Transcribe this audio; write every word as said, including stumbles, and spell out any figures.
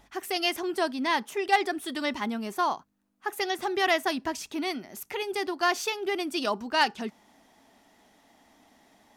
학생의 성적이나 출결 점수 등을 반영해서 학생을 선별해서 입학시키는 스크린 제도가 시행되는지 여부가 결